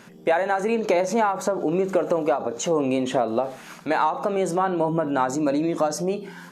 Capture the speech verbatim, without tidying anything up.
प्यारे नाज़रीन, कैसे हैं आप सब? उम्मीद करता हूं कि आप अच्छे होंगे इंशाअल्लाह। मैं आपका मेज़बान मोहम्मद नाज़िम अलीमी क़ासिमी